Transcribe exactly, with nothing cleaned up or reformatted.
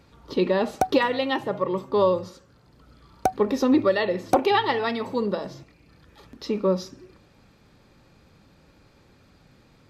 Chicas, que hablen hasta por los codos. ¿Por qué son bipolares? ¿Por qué van al baño juntas? Chicos...